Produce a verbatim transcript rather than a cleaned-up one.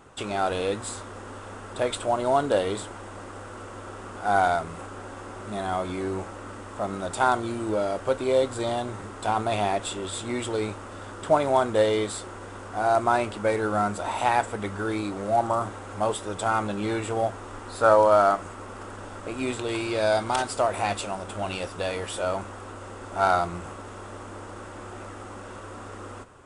hatching out eggs. It takes twenty-one days. Um, you know, you from the time you uh, put the eggs in, the time they hatch is usually twenty-one days. Uh, my incubator runs a half a degree warmer most of the time than usual, so uh, it usually uh, mine start hatching on the twentieth day or so. Um,